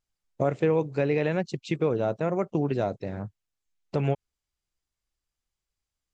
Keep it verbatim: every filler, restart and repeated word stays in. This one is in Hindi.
और फिर वो गले गले ना चिपचिपे हो जाते हैं और वो टूट जाते हैं। तो